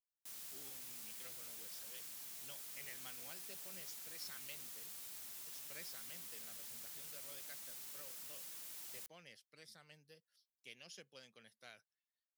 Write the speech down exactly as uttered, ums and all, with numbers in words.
un micrófono U S B. No, en el manual te pone expresamente, expresamente en la presentación de Rodecaster Pro dos, te pone expresamente que no se pueden conectar